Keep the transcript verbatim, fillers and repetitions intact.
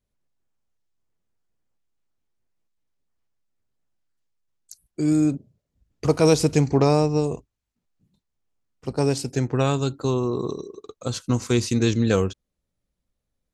Eh, por acaso esta temporada, por acaso esta temporada que acho que não foi assim das melhores.